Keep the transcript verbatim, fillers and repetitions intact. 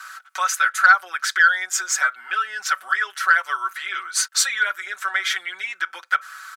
Plus, their travel experiences have millions of real traveler reviews, so you have the information you need to book the